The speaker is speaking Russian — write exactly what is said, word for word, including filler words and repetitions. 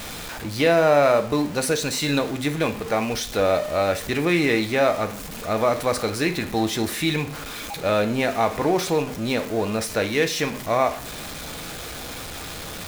Я был достаточно сильно удивлен, потому что э, впервые я от, от вас, как зритель, получил фильм э, не о прошлом, не о настоящем, а